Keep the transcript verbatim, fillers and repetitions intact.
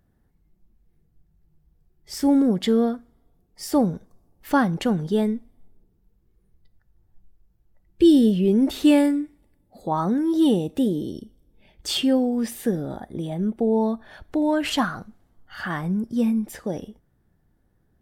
苏幕遮，宋·范仲淹。碧云天，黄叶地，秋色连波，波上寒烟翠。